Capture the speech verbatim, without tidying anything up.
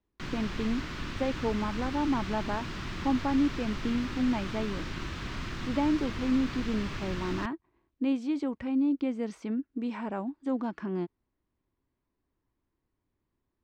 Painting, जायखौ माब्लाबा माब्लाबा कम्पानि पेन्टिं बुंनाय जायो, जिदाइन जौथाइनि गिबिनिफ्राय लाना नैजि जौथाइनि गेजेरसिम बिहाराव जौगाखाङो।